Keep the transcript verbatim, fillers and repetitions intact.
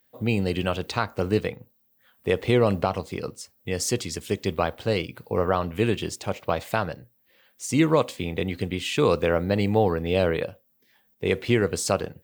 mean they do not attack the living. They appear on battlefields, near cities afflicted by plague, or around villages touched by famine. See a rot fiend and you can be sure there are many more in the area. They appear of a sudden,